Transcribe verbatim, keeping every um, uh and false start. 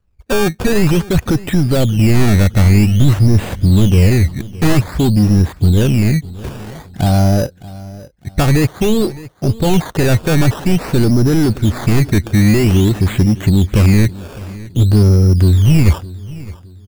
Ok, j'espère que tu vas bien. On va parler business model, info business model même. Euh, par défaut, on pense que la pharmacie c'est le modèle le plus simple, le plus léger, c'est celui qui nous permet de, de vivre